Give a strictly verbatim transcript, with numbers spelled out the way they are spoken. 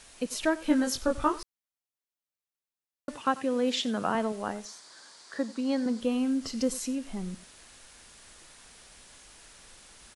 It struck him as preposterous. The population of Edelweiss could be in the game to deceive him.